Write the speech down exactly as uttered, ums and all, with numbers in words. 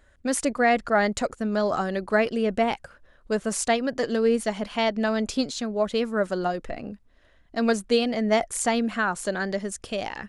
Mister Gradgrind took the mill owner greatly aback with the statement that Louisa had had no intention whatever of eloping, and was then in that same house and under his care.